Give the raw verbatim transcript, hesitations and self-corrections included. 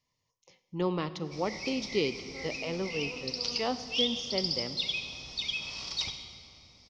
No matter what they did, the elevator just didn't send them.